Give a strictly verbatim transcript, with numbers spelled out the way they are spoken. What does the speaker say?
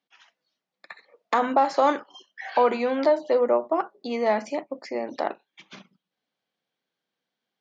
Ambas son oriundas de Europa y de Asia occidental.